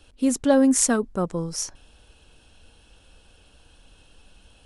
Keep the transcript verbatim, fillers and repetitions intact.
He's blowing soap bubbles.